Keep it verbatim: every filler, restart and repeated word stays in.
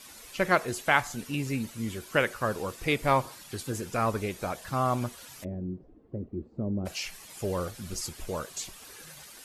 Checkout is fast and easy. You can use your credit card or PayPal. Just visit dial the gate dot com, and thank you so much for the support.